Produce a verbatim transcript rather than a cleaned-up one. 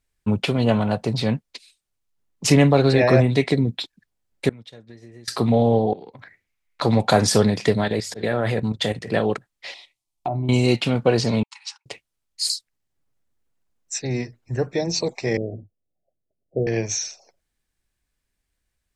mucho me llaman la atención. Sin embargo, soy Ya, consciente que, much- que muchas veces es como, como cansón el tema de la historia, a mucha gente le aburre. A mí, de hecho, me parece muy interesante. sí, yo pienso que, pues,